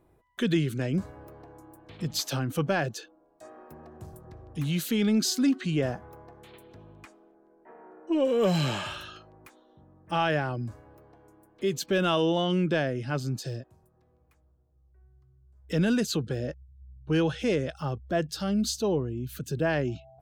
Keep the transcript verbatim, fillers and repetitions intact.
Good evening. It's time for bed. Are you feeling sleepy yet? I am. It's been a long day, hasn't it? In a little bit, we'll hear our bedtime story for today.